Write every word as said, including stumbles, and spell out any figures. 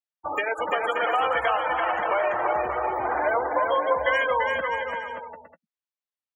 Tiene su canción de fábrica. Pues, es un poco rockero.